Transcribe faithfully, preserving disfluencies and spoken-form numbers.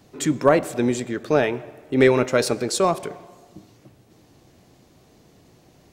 too bright for the music you're playing, you may want to try something softer.